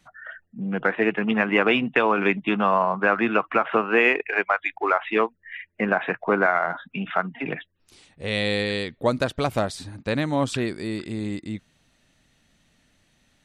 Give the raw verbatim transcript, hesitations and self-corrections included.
me parece que termina el día veinte o el veintiuno de abril los plazos de, de matriculación en las escuelas infantiles. Eh, ¿Cuántas plazas tenemos y, y, y